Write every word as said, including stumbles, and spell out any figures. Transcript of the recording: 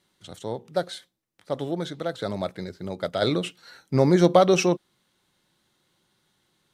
Σε αυτό, εντάξει, θα το δούμε στην πράξη αν ο Μαρτίνεθ είναι ο κατάλληλος. Νομίζω πάντως ότι